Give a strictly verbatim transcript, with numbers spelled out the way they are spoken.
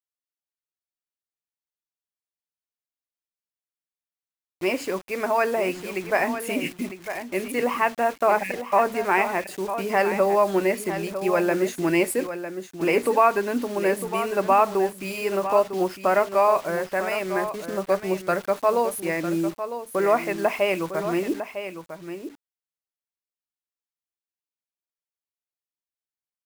ماشي اوكي، ما هو اللي هيجيلك بقى انتي انتي اللي حد هتقعدي معاه هتشوفي هل هو مناسب ليكي ولا مش مناسب. لقيتوا بعض ان انتوا مناسبين لبعض وفي نقاط مشتركة، آه تمام، ما فيش نقاط مشتركة خلاص يعني كل واحد لحاله، فاهماني؟